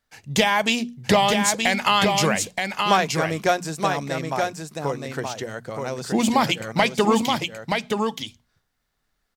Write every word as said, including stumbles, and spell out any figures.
Gabby, Guns, Gabby, and Andre. Guns, and Andre. Mike, I mean, Guns is now Mike, named I mean, Mike, Guns is now named Chris Mike. Jericho. And I Who's Mike? Jericho. Mike the Rookie. Mike. Mike the Rookie.